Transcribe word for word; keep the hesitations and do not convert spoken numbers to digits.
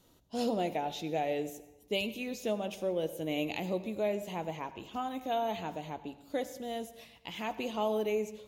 Oh my gosh, you guys. Thank you so much for listening. I hope you guys have a happy Hanukkah, have a happy Christmas, a happy holidays,